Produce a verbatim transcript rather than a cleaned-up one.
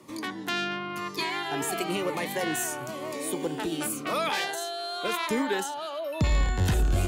I'm sitting here with my friends, Super Bees. Alright, let's do this.